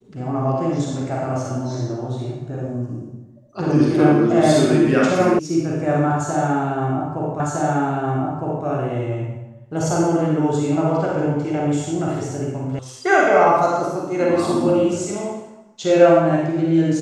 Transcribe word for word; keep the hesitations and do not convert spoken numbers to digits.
Prima una volta mi sono beccata la salmonellosi per un... Addirittura eh, dei piatti. Sì, perché ammazza, accoppa, accoppa le, la salmonellosi. Una volta per un tiramisù, una festa di compleanno. Io che avevo fatto questo tiramisù buonissimo, c'era un'epidemia di